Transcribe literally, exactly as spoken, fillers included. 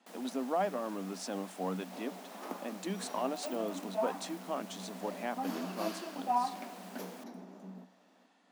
It was the right arm of the semaphore that dipped, and Duke's honest nose was but too conscious of what happened in consequence.